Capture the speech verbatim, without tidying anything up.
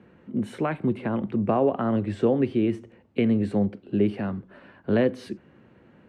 de slag moet gaan om te bouwen aan een gezonde geest in een gezond lichaam. Let's